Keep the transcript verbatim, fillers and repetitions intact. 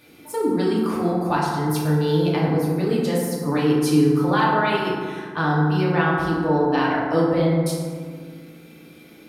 Some really cool questions for me, and it was really just great to collaborate, um, be around people that are open